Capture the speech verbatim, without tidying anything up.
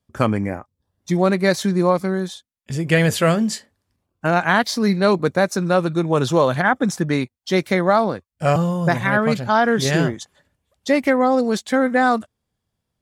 coming out. Do you want to guess who the author is? Is it Game of Thrones? Uh, actually, no, but that's another good one as well. It happens to be J K. Rowling. Oh, the, the Harry Potter, Potter yeah. series. J K. Rowling was turned down